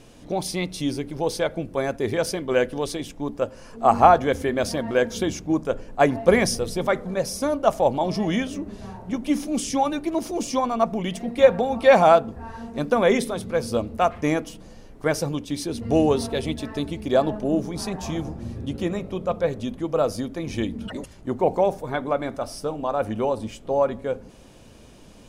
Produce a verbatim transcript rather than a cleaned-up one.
conscientiza, que você acompanha a T V Assembleia, que você escuta a Rádio F M Assembleia, que você escuta a imprensa, você vai começando a formar um juízo de o que funciona e o que não funciona na política, o que é bom e o que é errado. Então é isso que nós precisamos, estar atentos com essas notícias boas que a gente tem que criar no povo, o incentivo de que nem tudo está perdido, que o Brasil tem jeito. E o COCOL foi uma regulamentação maravilhosa, histórica,